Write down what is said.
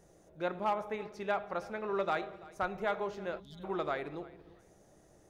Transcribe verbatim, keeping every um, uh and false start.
ഗർഭാവസ്ഥയിൽ ചില പ്രശ്നങ്ങളുള്ളതായി സന്ധ്യാഘോഷിന് ഉള്ളതായിരുന്നു.